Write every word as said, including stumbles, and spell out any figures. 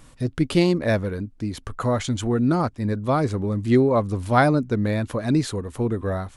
It became evident these precautions were not inadvisable in view of the violent demand for any sort of photograph.